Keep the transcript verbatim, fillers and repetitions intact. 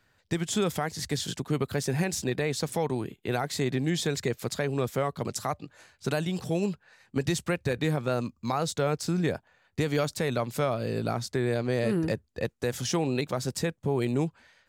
Det betyder faktisk, at hvis du køber Christian Hansen i dag, så får du en aktie i det nye selskab for tre hundrede og fyrre komma tretten. Så der er lige en krone. Men det spread der, det har været meget større tidligere. Det har vi også talt om før, øh, Lars, det der med, at, mm. at, at, at fusionen ikke var så tæt på endnu,